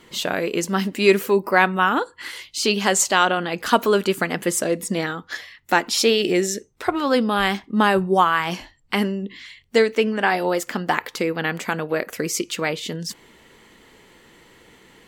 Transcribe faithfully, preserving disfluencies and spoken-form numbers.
show is my beautiful grandma. She has starred on a couple of different episodes now, but she is probably my my why and the thing that I always come back to when I'm trying to work through situations.